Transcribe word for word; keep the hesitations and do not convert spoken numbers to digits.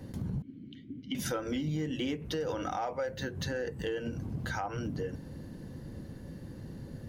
Die Familie lebte und arbeitete in Camden.